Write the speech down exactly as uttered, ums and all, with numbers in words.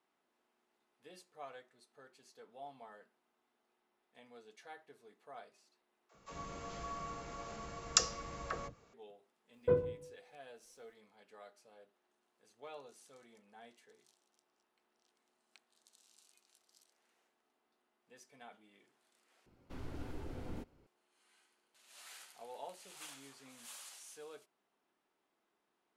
This product was purchased at Walmart and was attractively priced. Indicates it has sodium hydroxide as well as sodium nitrate. This cannot be used. I will also be using silicone